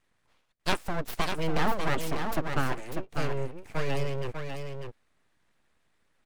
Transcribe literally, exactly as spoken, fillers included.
efforts that we know are to play in creating a